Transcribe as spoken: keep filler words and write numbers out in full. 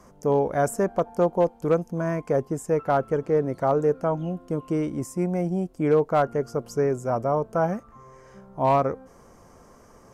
तो ऐसे पत्तों को तुरंत मैं कैंची से काट करके निकाल देता हूँ, क्योंकि इसी में ही कीड़ों का अटैक सबसे ज़्यादा होता है। और